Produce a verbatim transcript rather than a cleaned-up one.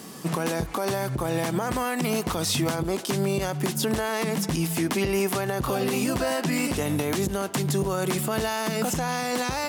Collect, collect, collect my money, cause you are making me happy tonight. If you believe when I call you baby, then there is nothing to worry for life. Cause I like